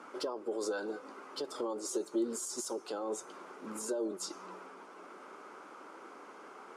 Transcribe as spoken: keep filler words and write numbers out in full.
Carbourzane, quatre-vingt-dix-sept mille six cent quinze Dzaoudzi.